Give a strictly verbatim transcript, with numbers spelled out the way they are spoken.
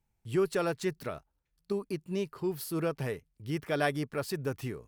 यो चलचित्र 'तू इतनी खूबसूरत है' गीतका लागि प्रसिद्ध थियो।